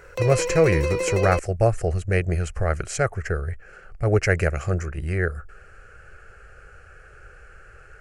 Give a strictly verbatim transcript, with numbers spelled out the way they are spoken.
I must tell you that Sir Raffle Buffle has made me his private secretary, by which I get a hundred a year.